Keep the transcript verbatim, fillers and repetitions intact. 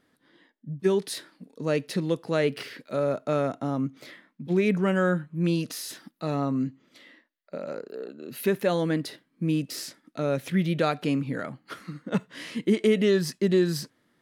built like to look like uh, uh, um, Blade Runner meets um, uh, Fifth Element meets uh, three D Dot Game Hero. it, it is it is